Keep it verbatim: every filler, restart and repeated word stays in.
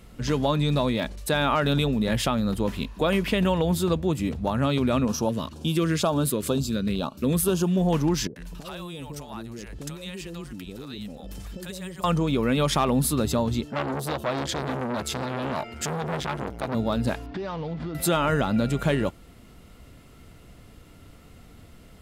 是王晶导演在二零零五年上映的作品。关于片中龙四的布局，网上有两种说法，依旧是上文所分析的那样，龙四是幕后主使；还有一种说法就是整件事都是彼得的阴谋。他先是放出有人要杀龙四的消息，让龙四怀疑社会中的其他元老，之后被杀手干掉棺材，这样龙四自然而然的就开始